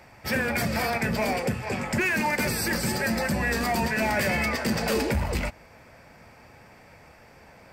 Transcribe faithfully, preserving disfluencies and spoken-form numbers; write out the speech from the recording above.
During the carnival, deal with the system when we're round the iron.